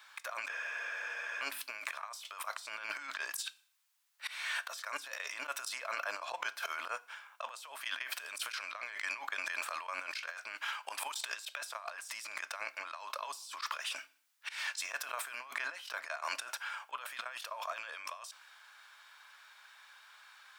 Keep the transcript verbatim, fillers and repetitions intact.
sanften, grasbewachsenen Hügels. Das Ganze erinnerte sie an eine Hobbithöhle, aber Sophie lebte inzwischen lange genug in den verlorenen Städten und wusste es besser, als diesen Gedanken laut auszusprechen. Sie hätte dafür nur Gelächter geerntet oder vielleicht auch eine im wahrsten